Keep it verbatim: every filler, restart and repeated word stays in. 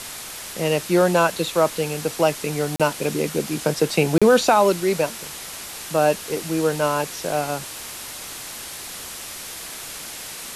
And if you're not disrupting and deflecting, you're not going to be a good defensive team. We were solid rebounding, but it, we were not uh,